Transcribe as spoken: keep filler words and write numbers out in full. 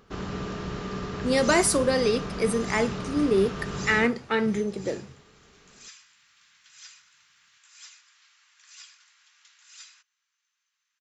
Nearby Soda Lake is an alkali lake and undrinkable.